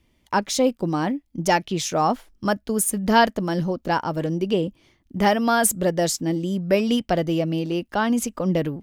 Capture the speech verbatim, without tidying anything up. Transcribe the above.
ಅಕ್ಷಯ್ ಕುಮಾರ್, ಜಾಕಿ ಶ್ರಾಫ್ ಮತ್ತು ಸಿದ್ಧಾರ್ಥ್ ಮಲ್ಹೋತ್ರಾ ಅವರೊಂದಿಗೆ ಧರ್ಮಾಸ್ ಬ್ರದರ್ಸ್‌ನಲ್ಲಿ ಬೆಳ್ಳಿ ಪರದೆಯ ಮೇಲೆ ಕಾಣಿಸಿಕೊಂಡರು.